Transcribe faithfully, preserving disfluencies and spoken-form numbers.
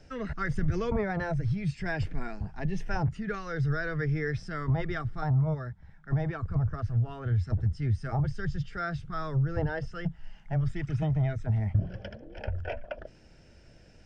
All right, so below me right now is a huge trash pile. I just found two dollars right over here, so maybe I'll find more, or maybe I'll come across a wallet or something too. So I'm gonna search this trash pile really nicely, and we'll see if there's anything else in here.